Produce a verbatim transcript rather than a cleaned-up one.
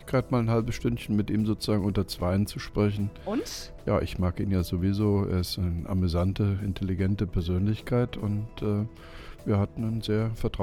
gerade mal ein halbes Stündchen mit ihm sozusagen unter Zweien zu sprechen. Und? Ja, ich mag ihn ja sowieso. Er ist eine amüsante, intelligente Persönlichkeit und äh, wir hatten ein sehr vertrautes